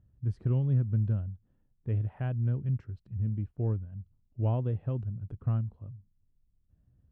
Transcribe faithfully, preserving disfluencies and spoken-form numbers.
This could only have been done. They had had no interest in him before then, while they held him at the Crime Club.